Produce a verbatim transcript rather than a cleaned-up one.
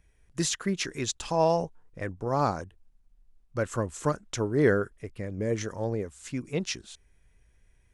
This creature is tall and broad, but from front to rear, it can measure only a few inches.